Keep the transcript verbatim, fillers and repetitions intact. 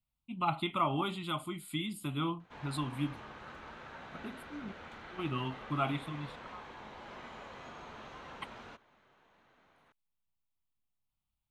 Embarquei pra hoje, já fui e fiz, entendeu? Resolvido. Até que foi, foi não, com o nariz todo.